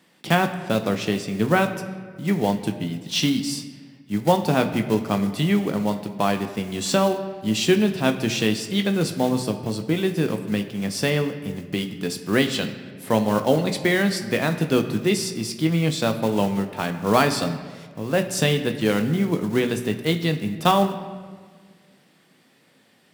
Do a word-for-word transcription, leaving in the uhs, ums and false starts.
Cat that are chasing the rat, you want to be the cheese. You want to have people coming to you and want to buy the thing you sell. You shouldn't have to chase even the smallest of possibility of making a sale in big desperation. From our own experience, the antidote to this is giving yourself a longer time horizon. Let's say that you're a new real estate agent in town